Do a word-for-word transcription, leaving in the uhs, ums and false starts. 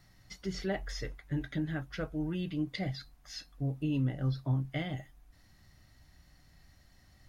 He is dyslexic and can have trouble reading texts or emails on air.